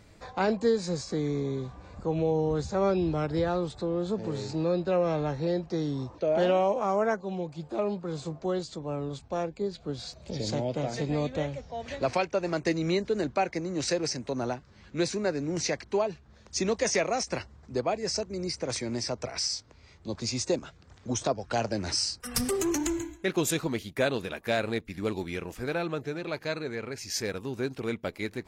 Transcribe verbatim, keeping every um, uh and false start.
Antes, este, como estaban bardeados todo eso, pues no entraba la gente. Y, pero ahora como quitaron presupuesto para los parques, pues se, exacta, nota. se nota. La falta de mantenimiento en el Parque Niños Héroes en Tonalá no es una denuncia actual, sino que se arrastra de varias administraciones atrás. Notisistema, Gustavo Cárdenas. El Consejo Mexicano de la Carne pidió al gobierno federal mantener la carne de res y cerdo dentro del paquete